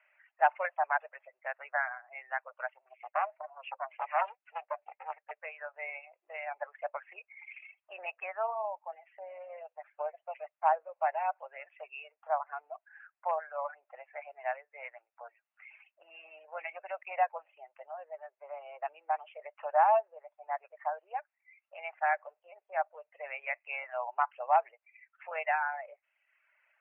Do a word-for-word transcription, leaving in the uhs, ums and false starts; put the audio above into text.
la fuerza más representativa en la corporación municipal, con nuestro concejal, el P P I dos de, de Andalucía por sí, y me quedo con ese refuerzo, respaldo para poder seguir trabajando por los intereses generales de, de mi pueblo. Y bueno, yo creo que era consciente, ¿no?, desde, desde la misma noche electoral, del escenario que se abría, en esa conciencia pues preveía que lo más probable fuera